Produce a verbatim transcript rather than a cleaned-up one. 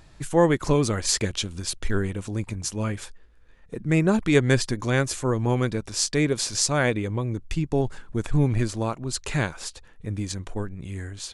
Before we close our sketch of this period of Lincoln's life, it may not be amiss to glance for a moment at the state of society among the people with whom his lot was cast in these important years.